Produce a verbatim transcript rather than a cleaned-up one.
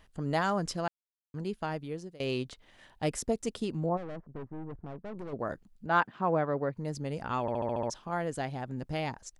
From now until I'm seventy-five years of age, I expect to keep more or less busy with my regular work, not, however, working as many hours as hard as I have in the past.